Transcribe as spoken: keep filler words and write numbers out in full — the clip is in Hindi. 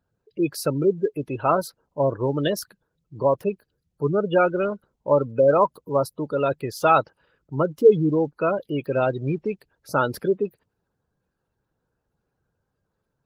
एक समृद्ध इतिहास और रोमनेस्क, गॉथिक, पुनर्जागरण और बैरोक वास्तुकला के साथ मध्य यूरोप का एक राजनीतिक, सांस्कृतिक